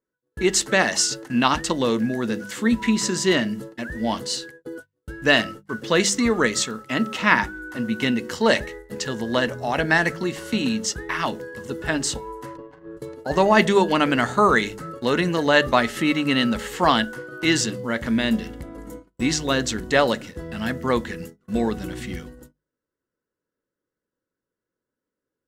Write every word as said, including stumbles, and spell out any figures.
It's best not to load more than three pieces in at once. Then, replace the eraser and cap and begin to click until the lead automatically feeds out of the pencil. Although I do it when I'm in a hurry, loading the lead by feeding it in the front isn't recommended. These leads are delicate, and I've broken more than a few.